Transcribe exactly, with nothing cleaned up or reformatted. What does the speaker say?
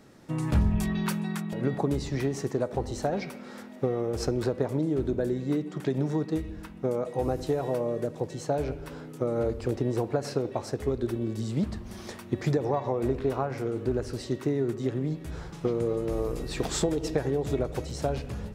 Le premier sujet, c'était l'apprentissage. Euh, ça nous a permis de balayer toutes les nouveautés euh, en matière euh, d'apprentissage euh, qui ont été mises en place par cette loi de deux mille dix-huit, et puis d'avoir euh, l'éclairage de la société euh, d'Iruy euh, sur son expérience de l'apprentissage